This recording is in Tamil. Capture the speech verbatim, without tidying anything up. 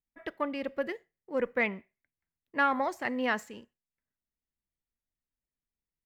கொண்டிருப்பது ஒரு பெண். நாமோ சந்நியாசி.